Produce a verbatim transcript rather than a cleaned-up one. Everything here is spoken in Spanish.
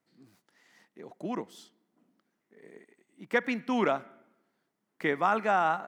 eh, oscuros. Eh, ¿Y qué pintura que valga